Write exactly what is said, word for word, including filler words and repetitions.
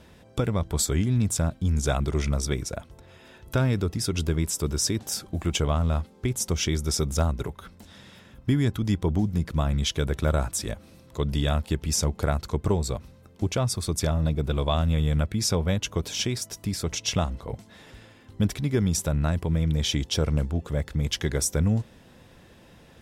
Prva posojilnica in zadružna zveza. Ta je do tisoč devetsto deset vključevala petsto šestdeset zadrug. Bil je tudi pobudnik Majniške deklaracije. Kot dijak je pisal kratko prozo. V času socialnega delovanja je napisal več kot šest tisoč člankov. Med knjigami sta najpomembnejši Črne bukve kmečkega stanu